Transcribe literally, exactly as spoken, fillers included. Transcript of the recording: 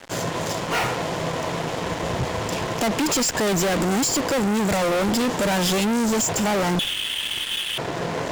Топическая диагностика в неврологии поражения ствола.